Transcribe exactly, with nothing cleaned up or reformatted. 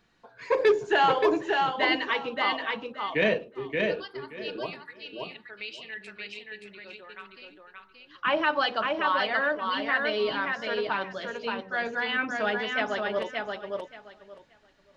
so so then I can then I can call. Good, good. Information or information or I have like a flyer. We have a certified listing program, so I just have like I just have like a little.